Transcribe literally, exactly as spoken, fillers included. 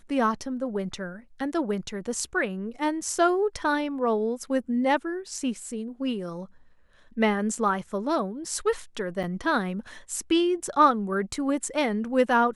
the autumn the winter, and the winter the spring, and so time rolls with never-ceasing wheel. Man's life alone, swifter than time, speeds onward to its end without